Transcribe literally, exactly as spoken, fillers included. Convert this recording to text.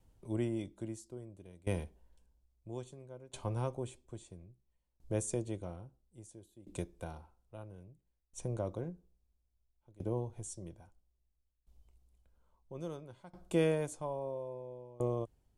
우리 그리스도인들에게 무엇인가를 전하고 싶으신 메시지가 있을 수 있겠다라는 생각을 하기도 했습니다. 오늘은 학개서